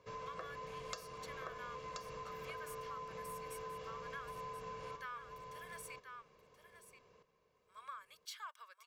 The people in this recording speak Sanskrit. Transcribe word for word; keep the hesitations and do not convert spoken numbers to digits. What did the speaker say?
मम अनिच्छा भवति।